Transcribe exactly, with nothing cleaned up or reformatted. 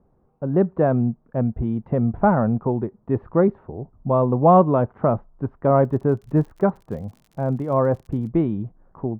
A Lib Dem M P, Tim Farron, called it disgraceful, while the Wildlife Trust described it as disgusting, and the R S P B called